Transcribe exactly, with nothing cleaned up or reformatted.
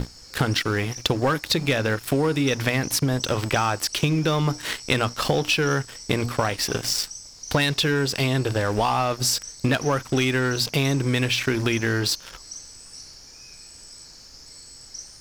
country to work together for the advancement of God's kingdom in a culture in crisis. Planters and their wives, network leaders and ministry leaders